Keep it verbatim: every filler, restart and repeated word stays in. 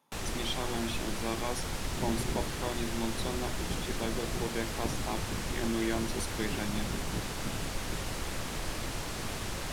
Zmieszałem się zaraz, bom spotkał niezmącone, uczciwego człowieka, stawionujące spojrzenie.